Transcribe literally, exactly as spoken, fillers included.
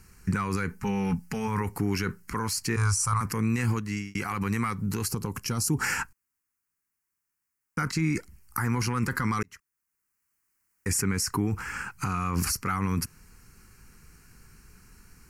naozaj po pol roku, že proste sa na to nehodí alebo nemá dostatok času. Stačí aj možno len taká malička es em esku v správnom